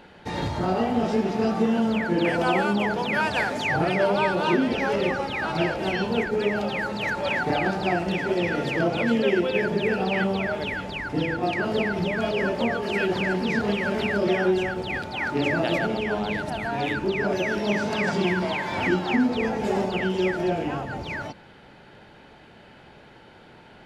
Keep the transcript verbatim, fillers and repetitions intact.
Pagamos en distancia, pero venga, vamos, con ganas. Venga, vamos, que arranca en este dos mil trece de la mano del Patronato Municipal de Deportes del excelentísimo Ayuntamiento de Ávila, y el patrocinio del Club Atletismo Sansin y Club de los Anillos de Ávila.